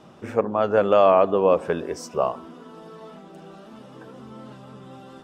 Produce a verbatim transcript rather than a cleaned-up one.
फरमाते ला अदवा फिल इस्लाम,